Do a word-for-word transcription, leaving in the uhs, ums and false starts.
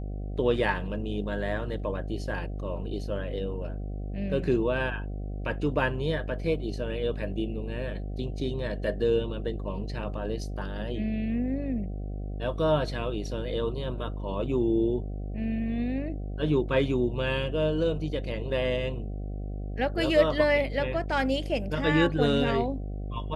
ตัวอย่างมันมีมาแล้วในประวัติศาสตร์ของอิสราเอลอ่ะก็คือว่าปัจจุบันนี้ประเทศอิสราเอลแผ่นดินตรงนั้นจริงๆอ่ะแต่เดิมมันเป็นของชาวปาเลสไตน์แล้วก็ชาวอิสราเอลเนี่ยมาขออยู่แล้วอยู่ไปอยู่มาก็เริ่มที่จะแข็งแรงแล้วก็ยึดเลยแล้วก็ตอนนี้เข็นฆ่าคนเขา